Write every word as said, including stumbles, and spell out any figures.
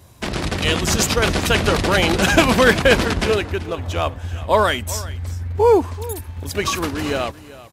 Yeah, let's just try to protect our brain. we're, we're doing a good enough job. All right. All right. Woo. Let's make sure we uh,